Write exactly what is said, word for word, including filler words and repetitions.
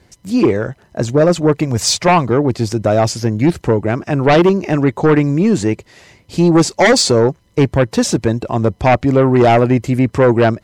year, as well as working with Stronger, which is the diocesan youth program, and writing and recording music, he was also a participant on the popular reality T V program